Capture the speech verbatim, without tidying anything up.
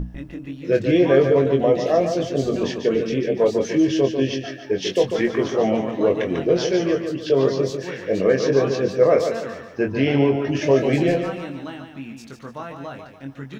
The D N A demands answers from the physicality and was the fuel shortage that stopped vehicles from working. This failure put services and residents at rest. The D N A will push for ingredient to provide light and produce